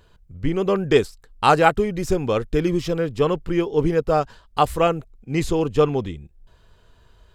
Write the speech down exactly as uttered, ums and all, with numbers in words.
বিনোদন ডেস্ক, আজ আটই ডিসেম্বর টেলিভিশনের জনপ্রিয় অভিনেতা আফরান নিসোর জন্মদিন